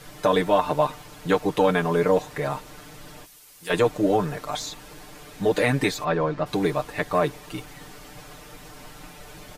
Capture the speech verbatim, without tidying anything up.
Tämä oli vahva, joku toinen oli rohkea ja joku onnekas. Mut entisajoilta tulivat he kaikki.